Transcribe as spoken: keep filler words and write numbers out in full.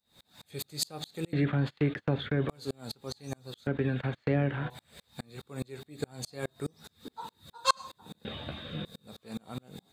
fifty subs ke liye refund stick subscribers jo haise पछि na subscribe jan tha share tha zero point zero p kan share to la pen ana